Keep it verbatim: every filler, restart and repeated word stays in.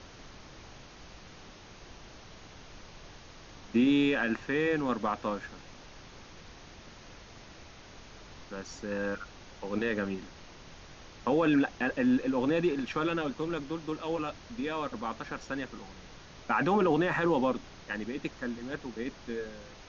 دي ألفين وأربعتاشر، بس آه، اغنيه جميله. هو ال- ال- الاغنيه دي الشويه اللي انا قلتهم لك دول دول اول دقيقه و14 ثانيه في الاغنيه، بعدهم الاغنيه حلوه برضه، يعني بقيه الكلمات وبقيه آه،